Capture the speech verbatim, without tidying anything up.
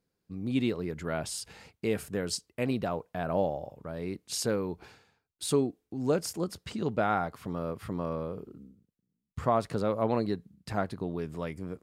immediately address if there's any doubt at all, right? So, so let's let's peel back from a from a process, because I, I want to get tactical with like